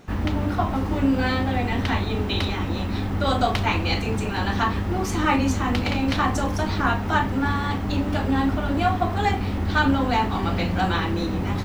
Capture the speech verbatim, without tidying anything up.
ขอบพระคุณมากเลยนะคะยินดีอย่างยิ่งตัวตกแต่งเนี่ยจริงๆแล้วนะคะลูกชายดิฉันเองค่ะจบสถาปัตย์มาอินกับงานโคโลเนียลเขาก็เลยทำโรงแรมออกมาเป็นประมาณนี้นะคะ